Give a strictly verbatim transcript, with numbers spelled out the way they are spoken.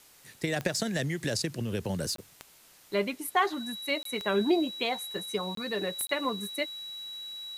Tu es la personne la mieux placée pour nous répondre à ça. Le dépistage auditif, c'est un mini-test, si on veut, de notre système auditif